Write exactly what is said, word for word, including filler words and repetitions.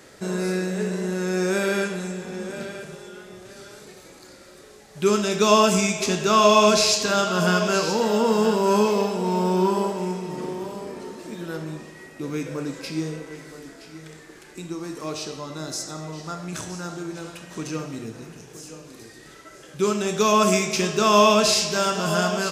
دو نگاهی که داشتم همه اون، میدونم این دو بیت مال کیه، این دو بیت عاشقانه است، اما من میخونم ببینم تو کجا میره. دو نگاهی که داشتم همه